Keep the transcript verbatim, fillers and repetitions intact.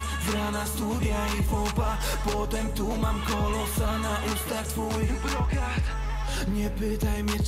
Vrana studia i fauxpas, potem tu mam kolosa na ustach twój brokat. Nie pytaj mnie